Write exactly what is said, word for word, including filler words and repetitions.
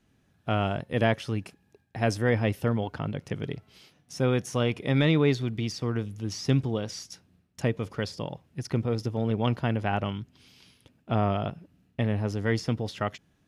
uh, it actually has very high thermal conductivity. So it's like, in many ways, would be sort of the simplest type of crystal. It's composed of only one kind of atom, uh, and it has a very simple structure.